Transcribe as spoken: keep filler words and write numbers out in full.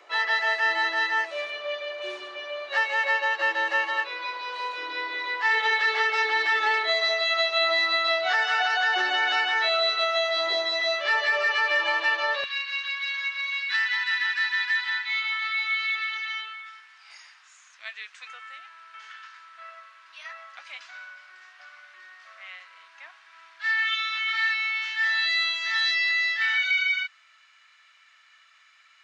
Want to do Twinkle thing? Yeah. Okay. There you go.